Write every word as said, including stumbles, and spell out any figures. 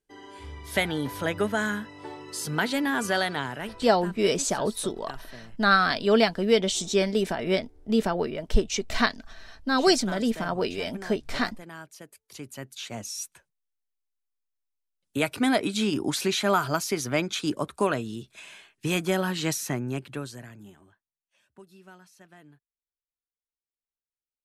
Fanny Flagová调阅小组啊，那有两个月的时间，立法院立法委员可以去看。那为什么立法委员可以看？ Jakmile Iggy uslyšela hlasy zvenčí od kolejí, věděla, že se někdo zranil. Podívala se ven.